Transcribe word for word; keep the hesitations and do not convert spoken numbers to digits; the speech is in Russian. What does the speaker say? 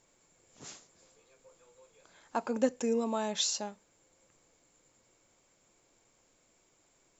а когда ты ломаешься